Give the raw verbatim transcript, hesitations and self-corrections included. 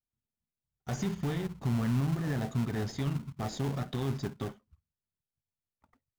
Así fue como el nombre de la congregación pasó a todo el sector.